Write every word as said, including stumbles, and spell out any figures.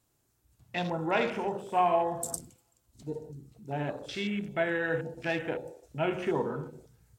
And when Rachel saw that, that she bare Jacob no children,